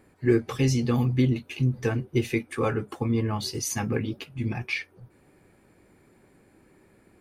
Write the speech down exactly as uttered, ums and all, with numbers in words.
Le président Bill Clinton effectua le premier lancer symbolique du match.